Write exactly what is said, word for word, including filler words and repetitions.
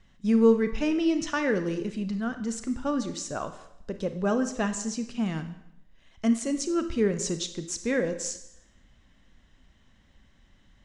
You will repay me entirely if you do not discompose yourself, but get well as fast as you can. And since you appear in such good spirits,